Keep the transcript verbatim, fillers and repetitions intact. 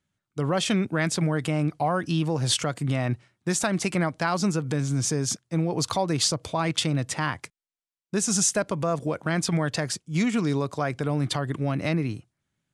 The Russian ransomware gang REvil has struck again, this time taking out thousands of businesses in what was called a supply chain attack. This is a step above what ransomware attacks usually look like that only target one entity.